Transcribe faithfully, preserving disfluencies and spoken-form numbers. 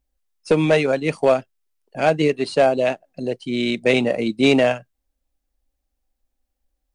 ثم أيها الإخوة، هذه الرسالة التي بين أيدينا